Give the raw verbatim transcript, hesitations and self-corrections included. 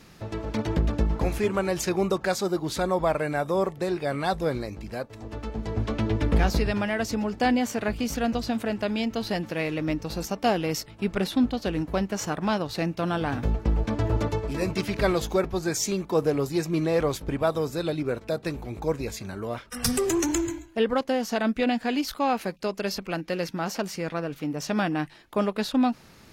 Confirman el segundo caso de gusano barrenador del ganado en la entidad. Casi de manera simultánea se registran dos enfrentamientos entre elementos estatales y presuntos delincuentes armados en Tonalá. Identifican los cuerpos de cinco de los diez mineros privados de la libertad en Concordia, Sinaloa. El brote de sarampión en Jalisco afectó trece planteles más al cierre del fin de semana, con lo que suman